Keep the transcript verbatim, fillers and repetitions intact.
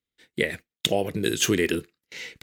ja, dropper den ned i toilettet.